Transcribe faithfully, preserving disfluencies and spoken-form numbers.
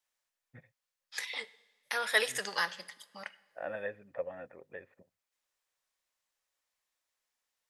أيوه خلّيك تدوق على فكرة في مرّة. أنا لازم طبعًا أدوق، لازم.